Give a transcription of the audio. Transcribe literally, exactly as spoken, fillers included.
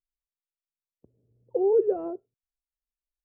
Oh ja.